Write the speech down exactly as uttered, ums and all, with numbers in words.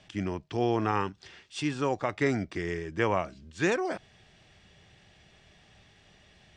期の盗難、静岡県警ではゼロや。